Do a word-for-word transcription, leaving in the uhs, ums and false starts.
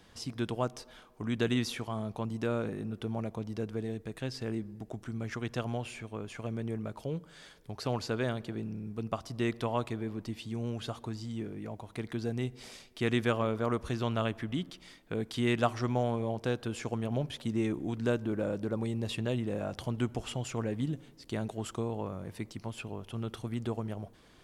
cycle de droite, au lieu d'aller sur un candidat, et notamment la candidate Valérie Pécresse, est allée beaucoup plus majoritairement sur, sur Emmanuel Macron. Donc ça, on le savait, hein, qu'il y avait une bonne partie de l'électorat qui avait voté Fillon ou Sarkozy euh, il y a encore quelques années, qui allait vers, vers le président de la République, euh, qui est largement euh, en tête sur Remiremont, puisqu'il est au-delà de la, de la moyenne nationale, il est à trente-deux pour cent sur la ville, ce qui est un gros score euh, effectivement sur, sur notre ville de Remiremont.